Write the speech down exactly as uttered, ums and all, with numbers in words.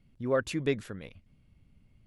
You are too big for me.